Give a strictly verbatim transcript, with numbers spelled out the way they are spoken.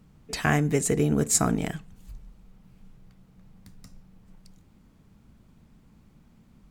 time visiting with Sonia.